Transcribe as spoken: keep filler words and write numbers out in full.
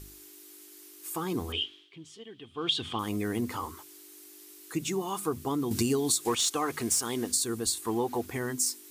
Finally, consider diversifying your income. Could you offer bundle deals or start a consignment service for local parents?